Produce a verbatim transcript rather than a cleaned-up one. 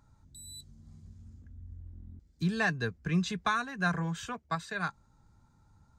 Il L E D principale da rosso passerà